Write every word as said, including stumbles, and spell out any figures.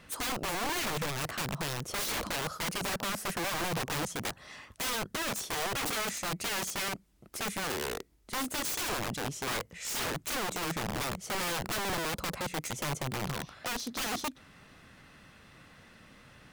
从名义上来看的话，其实小童和这家公司是没有任何关系的。但目前就是这些，就是就是在现有的这些是证据什么的，现在慢慢的矛头开始指向钱钟头。但是这样是。